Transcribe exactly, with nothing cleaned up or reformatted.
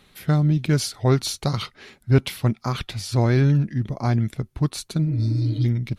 förmiges Holzdach wird von acht Säulen über einem verputzten